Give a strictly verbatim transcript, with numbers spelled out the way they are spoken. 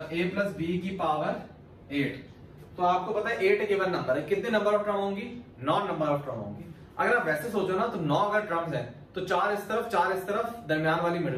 ए plus B की power eight. तो आपको पता है एट गिवन नंबर है, कितने नंबर ऑफ टर्म होंगी, नौ नंबर ऑफ टर्म होंगी। अगर आप वैसे सोचो ना तो नौ अगर टर्म्स है तो चार इस तरफ चार इस तरफ, दरमियान वाली मिडिल